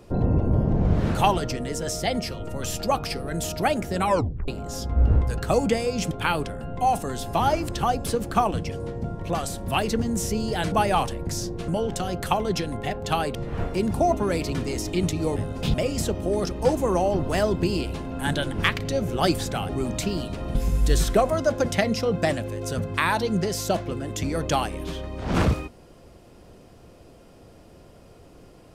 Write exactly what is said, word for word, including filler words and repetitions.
Collagen is essential for structure and strength in our bodies. The Codage powder offers five types of collagen, plus vitamin C and biotics. Multi-collagen peptide. Incorporating this into your may support overall well-being and an active lifestyle routine. Discover the potential benefits of adding this supplement to your diet.